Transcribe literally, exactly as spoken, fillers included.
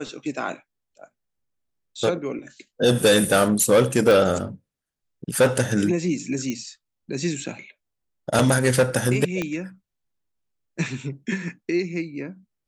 بس اوكي تعالى تعالى. السؤال بيقول لك ابدأ انت يا عم سؤال كده يفتح ال... لذيذ لذيذ لذيذ وسهل. اهم حاجة يفتح ايه الدنيا. هي ايه هي